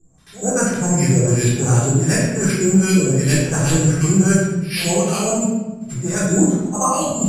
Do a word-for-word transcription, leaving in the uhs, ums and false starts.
Aber das kann ich überlisten. Also die letzte Stunde oder die letzte halbe Stunde Showdown, sehr gut, aber auch